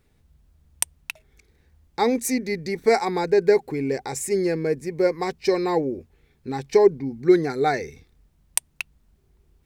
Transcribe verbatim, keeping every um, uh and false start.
Aŋutiɖiɖi ƒe amadede koe le asinye medi be matsɔ na wò nàtsɔ ɖu blonyalae.